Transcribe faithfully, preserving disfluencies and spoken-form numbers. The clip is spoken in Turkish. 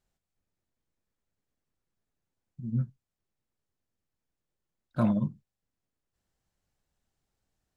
Hı hı. Tamam.